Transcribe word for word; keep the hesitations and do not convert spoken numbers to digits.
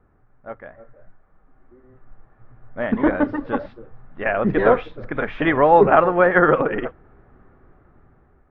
Okay. Man, you guys just, yeah, let's get, yeah. those, let's get those shitty rolls out of the way early.